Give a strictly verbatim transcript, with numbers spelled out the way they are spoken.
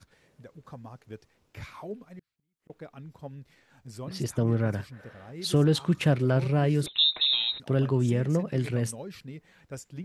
In der Uckermark wird kaum eine Schneeflocke ankommen. Sí, está muy rara. Solo escuchar las radios por el gobierno, el resto